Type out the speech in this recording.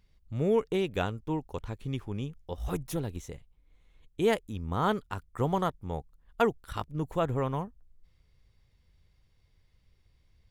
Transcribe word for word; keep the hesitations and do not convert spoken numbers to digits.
মোৰ এই গানটোৰ কথাখিনি শুনি অসহ্য লাগিছে। এয়া ইমান আক্ৰমণাত্মক আৰু খাপ নোখোৱা ধৰণৰ।